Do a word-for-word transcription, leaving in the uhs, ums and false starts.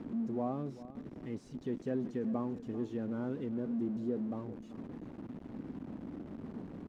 suédoises, ainsi que quelques banques régionales émettent des billets de banque.